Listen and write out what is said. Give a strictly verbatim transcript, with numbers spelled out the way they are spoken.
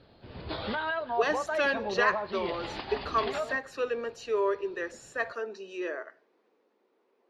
Western jackdaws become sexually mature in their second year.